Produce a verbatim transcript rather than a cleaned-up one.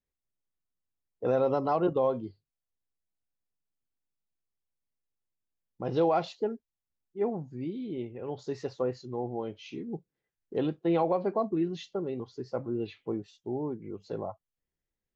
Ela era da Naughty Dog. Mas eu acho que ele, eu vi, eu não sei se é só esse novo ou antigo. Ele tem algo a ver com a Blizzard também. Não sei se a Blizzard foi o estúdio, sei lá.